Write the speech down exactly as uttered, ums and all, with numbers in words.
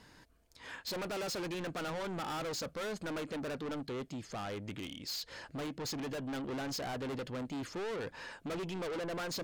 Samantala sa lagay ng panahon, maaraw sa Perth na may temperaturang thirty-five degrees. May posibilidad ng ulan sa Adelaide at twenty-four. Magiging maulan naman sa